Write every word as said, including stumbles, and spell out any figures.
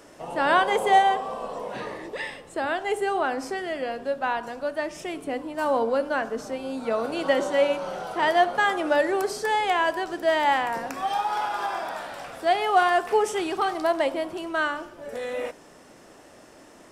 想让那些想让那些晚睡的人，对吧，能够在睡前听到我温暖的声音、油腻的声音，才能伴你们入睡呀，对不对？所以我故事以后你们每天听吗？